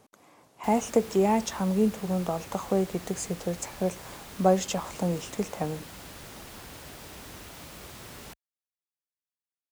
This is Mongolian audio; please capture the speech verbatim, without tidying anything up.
Хайлтад яаж хамгийн түрүүнд олдох вэ гэдэг сэдвээр захирал Баяр Жавхлан илтгэл тавина.